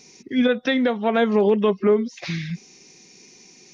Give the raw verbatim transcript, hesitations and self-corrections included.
Wie das Ding da von einfach runterplumpst.